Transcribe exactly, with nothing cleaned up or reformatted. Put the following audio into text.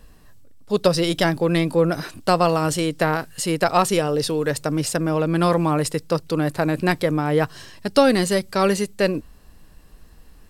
putosi ikään kuin, niin kuin tavallaan siitä, siitä asiallisuudesta, missä me olemme normaalisti tottuneet hänet näkemään. Ja, ja toinen seikka oli sitten